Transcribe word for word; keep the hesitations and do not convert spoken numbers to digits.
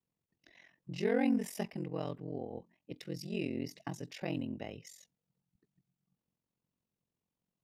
During the Second World War, it was used as a training base.